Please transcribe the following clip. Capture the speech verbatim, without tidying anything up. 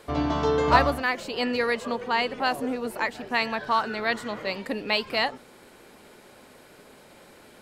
I wasn't actually in the original play. The person who was actually playing my part in the original thing couldn't make it.